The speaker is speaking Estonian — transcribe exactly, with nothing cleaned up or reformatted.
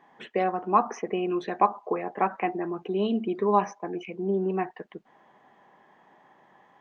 kus peavad makseteenuse pakkujad rakendama kliendi tuvastamisel niinimetatud